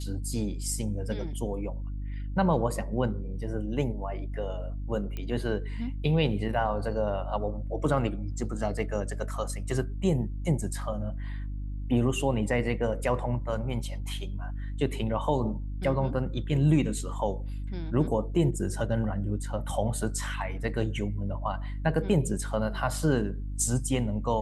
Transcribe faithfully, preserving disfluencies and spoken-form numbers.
实际性的这个作用。嗯，那么我想问你，就是另外一个问题，就是因为你知道这个啊，我我不知道你你知不知道这个这个特性，就是电电子车呢，比如说你在这个交通灯面前停嘛，就停，然后交通灯一变绿的时候，嗯，如果电子车跟燃油车同时踩这个油门的话，那个电子车呢，它是直接能够